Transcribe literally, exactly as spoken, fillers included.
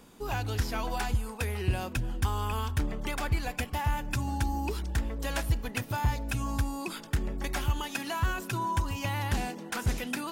I go shower you with love, uh the body like a tattoo. Tell us if we fight you, make a hammer you last too, yeah. Cause I can do